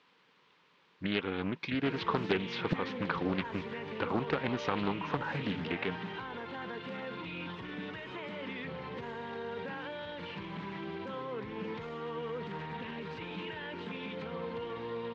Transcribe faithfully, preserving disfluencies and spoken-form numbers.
Mehrere Mitglieder des Konvents verfassten Chroniken, darunter eine Sammlung von Heiligenlegenden.